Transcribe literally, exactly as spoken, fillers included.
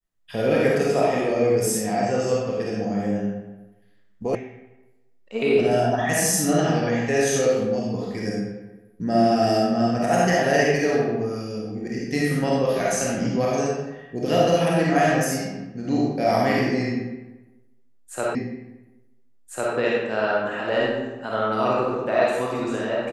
خلي بالك هي بتطلع حلوة قوي، بس يعني عايزة ظبطة كده معينة. بقول ايه؟ انا انا حاسس ان انا هبقى محتاس شوية في المطبخ كده. ما ما ما تعدي عليا كده و... ويبقى ايدتين في المطبخ احسن من ايد واحدة. واتغدى وحلي معايا نسيم ندوق عمايل ايدين. صدق. صدق انت ابن حلال، انا النهارده كنت قاعد فاضي وزهقان